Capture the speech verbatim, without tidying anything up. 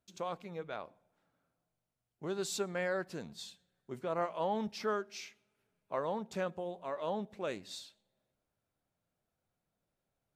talking about. We're the Samaritans. We've got our own church, our own temple, our own place.